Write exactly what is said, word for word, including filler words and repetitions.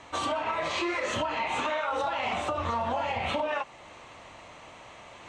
Swag shit, swag, swag, swag, swag, swag.